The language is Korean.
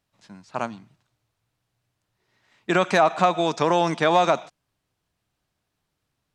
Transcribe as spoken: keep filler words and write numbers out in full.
같은 사람입니다. 이렇게 악하고 더러운 개와 같은